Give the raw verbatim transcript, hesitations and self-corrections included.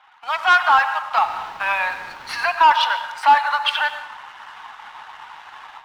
Nazar da Aykut da ee, size karşı saygıda kusur et...